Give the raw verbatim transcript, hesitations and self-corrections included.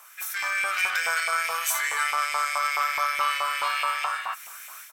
Philadelphia.